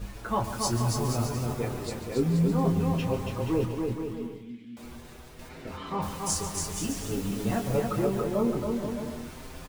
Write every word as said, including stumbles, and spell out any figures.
Cox is around there is no knowledge of grave. The hearts of people never grow old.